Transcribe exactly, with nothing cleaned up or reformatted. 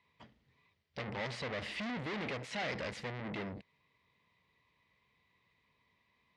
Dann brauchst du aber viel weniger Zeit, als wenn du den